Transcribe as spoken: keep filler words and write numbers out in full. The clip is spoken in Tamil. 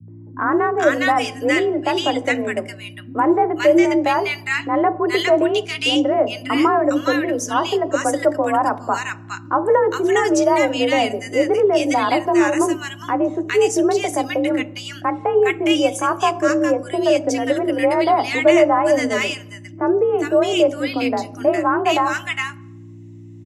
ஆணாக இருந்தால் வெளியில் தான் படுக்க வேண்டும். வந்தது பெண் என்றால் நல்ல பூட்டிக்கடி என்று அம்மாவிடம் சொல்லி வாசலுக்கு படுக்க போவார் அப்பா. அவ்வளவு சின்ன வீடா இருந்தது. எதிரில் இருந்த அரச மரமும் அதை சுற்றிய சிமெண்ட் கட்டையும் கட்டையில் சிறிய காக்கா குருவி எச்சங்களுக்கு நடுவில் விளையாட உகந்ததாயிருந்தது. தம்பியை தோளில் ஏற்றிக் கொண்டார். டேய் வாங்கடா.